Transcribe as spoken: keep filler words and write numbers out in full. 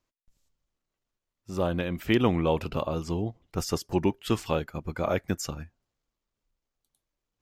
Seine Empfehlung lautete also, dass das Produkt zur Freigabe geeignet sei.